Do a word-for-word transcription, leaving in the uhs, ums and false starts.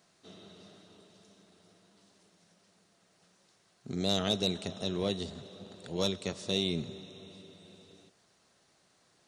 ما عدا الوجه والكفين